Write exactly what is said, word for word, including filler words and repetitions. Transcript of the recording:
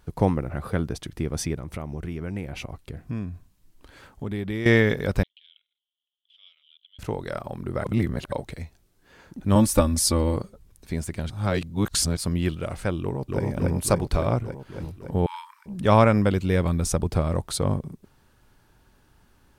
då kommer den här självdestruktiva sidan fram och river ner saker. Mm. Och det är det jag tänker fråga om du verkligen vill vara okej. Någonstans så finns det kanske högvuxna som gillar fällor åt dig, eller en sabotör. Och jag har en väldigt levande sabotör också.